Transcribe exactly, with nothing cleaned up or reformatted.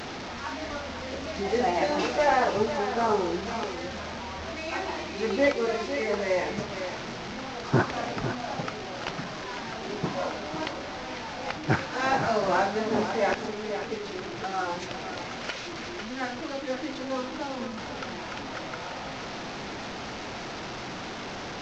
That was gone. The dick was still there. Uh-oh, I've been going to say I took your picture. Um, you got to put up your picture on the phone.